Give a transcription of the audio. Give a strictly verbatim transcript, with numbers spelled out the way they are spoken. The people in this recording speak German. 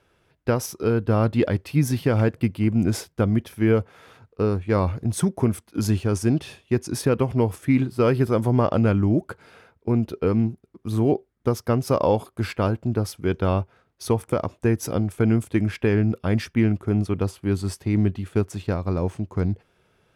dass äh, da die I T-Sicherheit gegeben ist, damit wir äh, ja in Zukunft sicher sind. Jetzt ist ja doch noch viel, sage ich jetzt einfach mal, analog und ähm, so das Ganze auch gestalten, dass wir da Software-Updates an vernünftigen Stellen einspielen können, sodass wir Systeme, die vierzig Jahre laufen können,